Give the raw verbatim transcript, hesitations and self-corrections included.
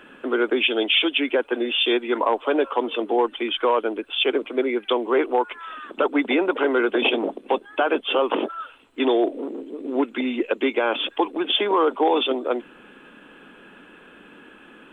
in revision, and should you get the new stadium, or when it comes on board, please God, and the Stadium Committee have done great work, that we be in the Premier Division, but that itself, you know, would be a big ask. But we'll see where it goes, and, and